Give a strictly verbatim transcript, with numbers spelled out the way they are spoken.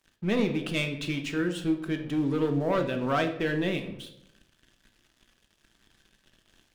Many became teachers who could do little more than write their names.